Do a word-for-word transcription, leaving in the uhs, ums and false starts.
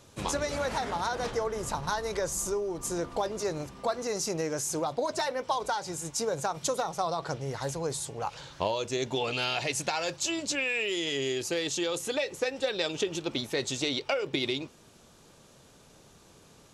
这边因为太忙，他在丢立场，他那个失误是关键关键性的一个失误啦。不过家里面爆炸，其实基本上就算有烧到，肯定也还是会输啦。哦，结果呢还是打了 G G， 所以是由 Slane 三战两胜制的比赛，直接以二比零。